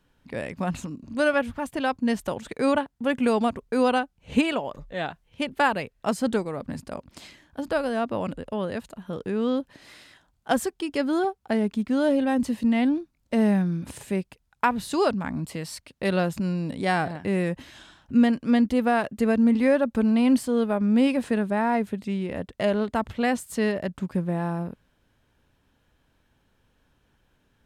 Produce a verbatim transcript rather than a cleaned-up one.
Gør jeg ikke. Bare sådan, ved du hvad, du skal bare stille op næste år. Du skal øve dig. Du vil ikke love mig. Du øver dig hele året. Ja. Helt hver dag. Og så dukker du op næste år. Og så dukkede jeg op året, året efter og havde øvet. Og så gik jeg videre, og jeg gik videre hele vejen til finalen. Øhm, fik absurd mange tæsk. Eller sådan, ja... ja. Øh, Men, men det, var, det var et miljø, der på den ene side var mega fedt at være i, fordi at alle, der er plads til, at du kan være